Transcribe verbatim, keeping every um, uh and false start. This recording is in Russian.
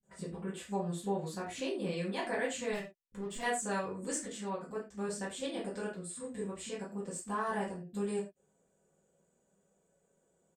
где по ключевому слову сообщения, и у меня, короче, получается, выскочило какое-то твое сообщение, которое там супер вообще какое-то старое, там то ли